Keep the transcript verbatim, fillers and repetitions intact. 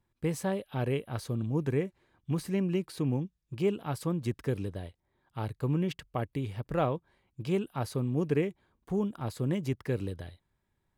ᱯᱮᱥᱟᱭ ᱟᱨᱮ ᱟᱥᱚᱱ ᱢᱩᱫᱽᱨᱮ ᱢᱩᱥᱞᱤᱢ ᱞᱤᱜᱽ ᱥᱩᱢᱩᱝ ᱜᱮᱞ ᱟᱥᱚᱱ ᱡᱤᱛᱠᱟᱹᱨ ᱞᱮᱫᱟᱭ ᱟᱨ ᱠᱚᱢᱤᱭᱩᱱᱤᱥᱴ ᱯᱟᱨᱴᱤ ᱦᱮᱯᱨᱟᱣ ᱜᱮᱞ ᱟᱥᱚᱱ ᱢᱩᱫᱽᱨᱮ ᱯᱩᱱ ᱟᱥᱚᱱᱮ ᱡᱤᱛᱠᱟᱹᱨ ᱞᱮᱫᱟᱭ ᱾